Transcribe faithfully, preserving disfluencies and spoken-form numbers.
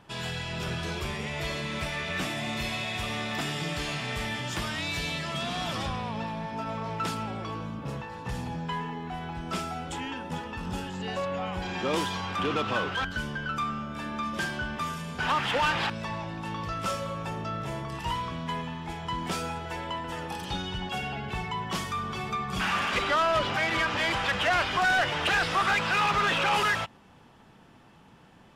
Goes to the post. Pumps once. It goes medium deep to Casper. Casper makes it over the shoulder.